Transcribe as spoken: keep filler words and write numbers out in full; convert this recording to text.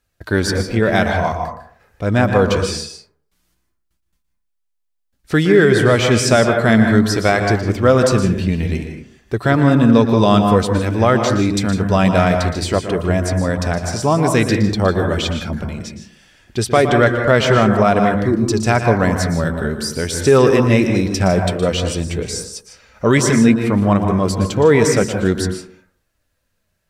Hackers Appear Ad Hoc by Matt Burgess. For years, Russia's cybercrime groups have acted with relative impunity. The Kremlin and local law enforcement have largely turned a blind eye to disruptive ransomware attacks as long as they didn't target Russian companies. Despite direct pressure on Vladimir Putin to tackle ransomware groups, they're still innately tied to Russia's interests. A recent leak from one of the most notorious such groups